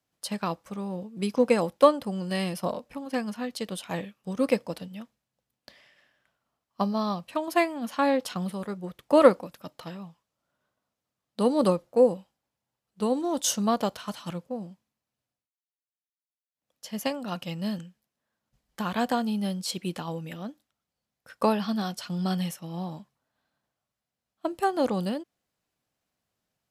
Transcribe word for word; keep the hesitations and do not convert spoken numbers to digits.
제가 앞으로 미국의 어떤 동네에서 평생 살지도 잘 모르겠거든요. 아마 평생 살 장소를 못 고를 것 같아요. 너무 넓고 너무 주마다 다 다르고 제 생각에는 날아다니는 집이 나오면 그걸 하나 장만해서 한편으로는